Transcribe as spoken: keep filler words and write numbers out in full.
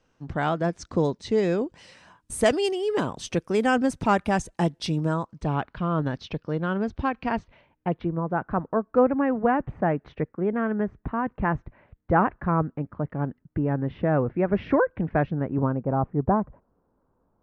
I'm proud. That's cool too. Send me an email, strictlyanonymouspodcast at gmail dot com. That's strictlyanonymouspodcast at gmail dot com. Or go to my website, strictlyanonymouspodcast dot com, and click on Be on the Show. If you have a short confession that you want to get off your back,